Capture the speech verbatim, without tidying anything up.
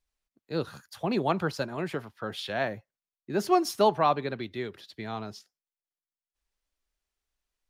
Ugh, twenty-one percent ownership for Prochet. This one's still probably gonna be duped, to be honest.